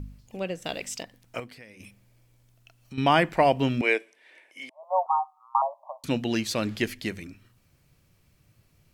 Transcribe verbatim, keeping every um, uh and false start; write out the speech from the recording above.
What is that extent? Okay. My problem with, you know, my, my personal beliefs on gift giving.